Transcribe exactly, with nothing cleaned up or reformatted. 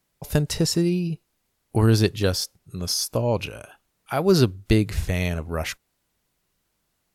authenticity, or is it just nostalgia? I was a big fan of Rush.